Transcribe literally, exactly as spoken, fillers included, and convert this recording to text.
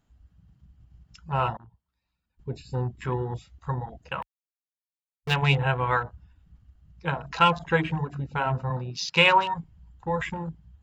um, which is in joules per mole Kelvin. Then we have our uh, concentration, which we found from the scaling portion.